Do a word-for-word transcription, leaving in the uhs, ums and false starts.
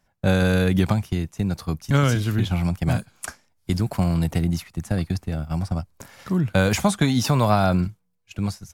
Euh, Gapin qui était notre petit ah ouais, qui fait le changement de caméra. Ouais. Et donc on est allé discuter de ça avec eux, c'était vraiment sympa. Cool. Euh, je pense qu'ici on aura, justement, ça